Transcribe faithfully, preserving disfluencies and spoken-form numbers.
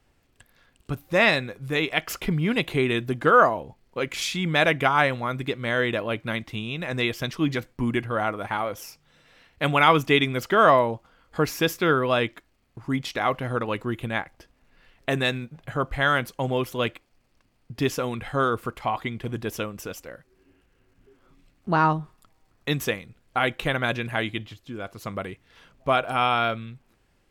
But then they excommunicated the girl. Like, she met a guy and wanted to get married at like nineteen, and they essentially just booted her out of the house. And when I was dating this girl, her sister like reached out to her to like reconnect. And then her parents almost like disowned her for talking to the disowned sister. Wow. Insane. I can't imagine how you could just do that to somebody. But um,